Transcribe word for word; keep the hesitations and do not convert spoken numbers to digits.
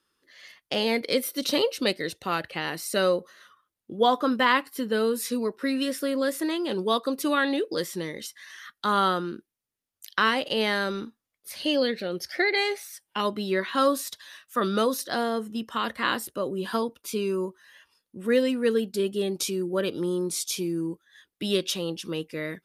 And it's the Changemakers podcast. So welcome back to those who were previously listening, and welcome to our new listeners. Um, I am Taylor Jones Curtis. I'll be your host for most of the podcast, but we hope to really, really dig into what it means to be a change maker